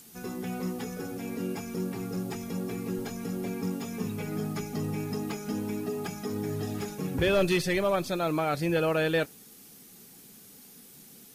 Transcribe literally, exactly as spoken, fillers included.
Bé, doncs i seguim avançant al magazín de l'Hora L.